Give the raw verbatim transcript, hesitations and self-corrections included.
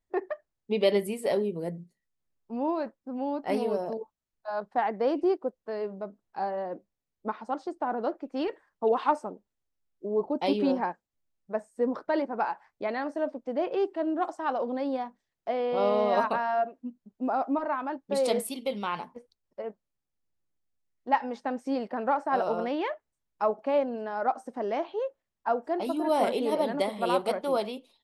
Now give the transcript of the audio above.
بيبقى لذيذ قوي بجد. موت موت موت ايوه. و- في اعدادي كنت ببقى ما حصلش استعراضات كتير، هو حصل وكنت ايوه. فيها بس مختلفة بقى. يعني انا مثلا في ابتدائي كان رقص على اغنية، آه، اه. ع- م- مرة عملت، مش تمثيل بالمعنى. آه، لا مش تمثيل، كان رقص اه. على اه. اغنية، او كان رقص فلاحي، او كان فقرة ايوه، ايه كاراتيه لان الهبل انا ده؟ كنت هي بلعب بجد هو كاراتيه. ليه؟